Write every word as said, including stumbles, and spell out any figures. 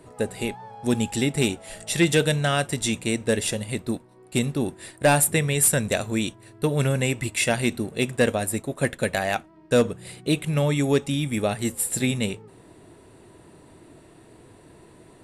थे। वो निकले थे श्री जगन्नाथ जी के दर्शन हेतु, किंतु रास्ते में संध्या हुई तो उन्होंने भिक्षा हेतु एक दरवाजे को खटखटाया। तब एक नौ युवती विवाहित स्त्री ने